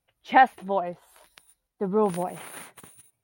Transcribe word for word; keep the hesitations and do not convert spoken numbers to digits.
Chest voice. The real voice.